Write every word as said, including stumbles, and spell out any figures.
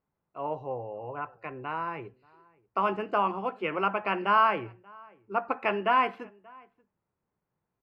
โอ้โฮ รับประกันได้ ตอนฉันจองเขาก็เขียนว่ารับประกันได้ รับประกันได้ ซึ่ง